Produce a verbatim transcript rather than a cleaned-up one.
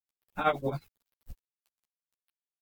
Agua.